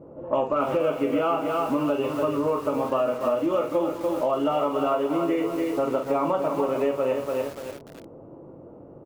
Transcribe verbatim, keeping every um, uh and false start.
او په اخره کې بیا موږ د خپل ورور ته مبارکبادي ورکوو او الله رب العالمین دې تر د قیامته پورې دې پرې